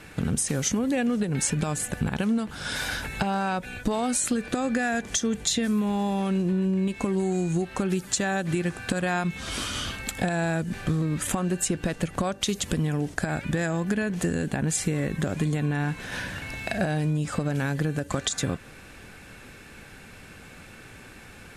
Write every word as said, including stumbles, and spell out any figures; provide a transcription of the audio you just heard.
nam se još nudi, a nudi nam se dosta naravno. A, posle toga čućemo Nikolu Vukolića, direktora Fondacije Petar Kočić, Banja Luka, Beograd. Danas je dodeljena njihova nagrada Kočićeva